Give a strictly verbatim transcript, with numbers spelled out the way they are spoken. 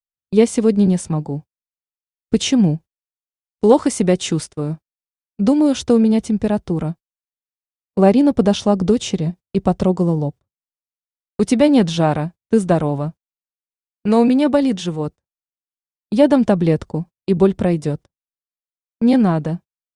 Я сегодня не смогу. Почему? Плохо себя чувствую. Думаю, что у меня температура. Ларина подошла к дочери и потрогала лоб. У тебя нет жара, ты здорова. Но у меня болит живот. Я дам таблетку, и боль пройдет. Не надо.